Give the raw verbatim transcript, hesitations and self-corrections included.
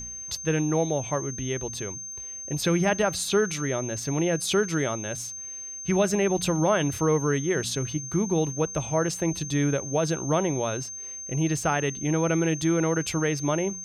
than a normal heart would be able to. And so he had to have surgery on this. And when he had surgery on this, he wasn't able to run for over a year. So he Googled what the hardest thing to do that wasn't running was. And he decided, you know what I'm going to do in order to raise money?